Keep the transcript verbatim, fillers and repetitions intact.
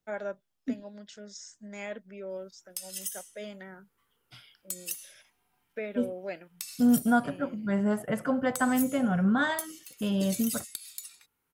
La verdad, tengo muchos nervios, tengo mucha pena, eh, pero Es- bueno, mm, No te eh, preocupes, es, es completamente normal, eh, es importante.